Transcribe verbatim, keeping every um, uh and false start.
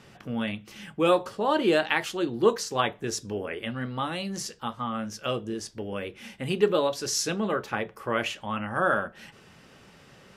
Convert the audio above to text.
point? Well, Claudia actually looks like this boy and reminds Hans of this boy, and he develops a similar type crush on her.